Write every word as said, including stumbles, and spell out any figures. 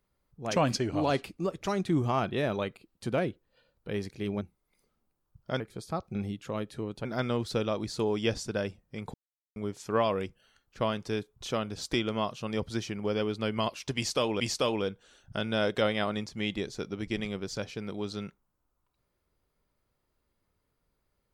Like, trying too hard. Like, like trying too hard, yeah. Like today, basically, when Alex Verstappen, he tried to attack. And also, like we saw yesterday in with Ferrari, trying to trying to steal a march on the opposition where there was no march to be stolen, be stolen, and uh, going out on intermediates at the beginning of a session that wasn't